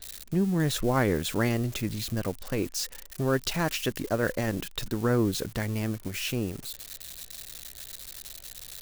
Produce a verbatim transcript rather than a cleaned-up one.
Numerous wires ran into these metal plates and were attached at the other end to the rows of dynamic machines.